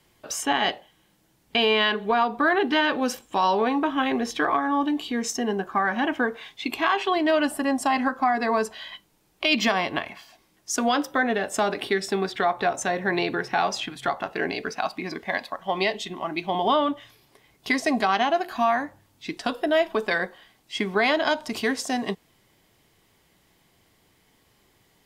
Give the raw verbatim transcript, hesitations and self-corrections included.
upset. And while Bernadette was following behind Mister Arnold and Kirsten in the car ahead of her, she casually noticed that inside her car there was a giant knife. So once Bernadette saw that Kirsten was dropped outside her neighbor's house, she was dropped off at her neighbor's house because her parents weren't home yet and she didn't want to be home alone, Kirsten got out of the car, she took the knife with her, she ran up to Kirsten and